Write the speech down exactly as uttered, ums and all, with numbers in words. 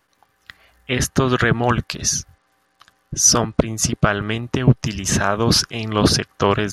Estos remolques son principalmente utilizados en los sectores